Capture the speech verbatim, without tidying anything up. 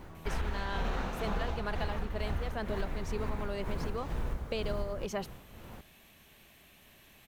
Es una central que marca las diferencias tanto en lo ofensivo como en lo defensivo, pero esas